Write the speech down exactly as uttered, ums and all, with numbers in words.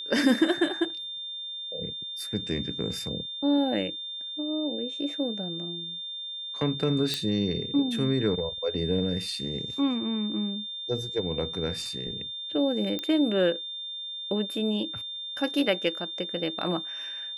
作ってみてください。はい。ああ、美味しそうだな。簡単だし、調うん。味料もあんまりいらないし、うんうんうん。片付けも楽だし、そうで、全部お家に、牡蠣だけ買ってくれば、まあ、